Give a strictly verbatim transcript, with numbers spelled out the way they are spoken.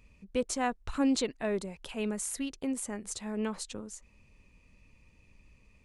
bitter, pungent odour came as sweet incense to her nostrils.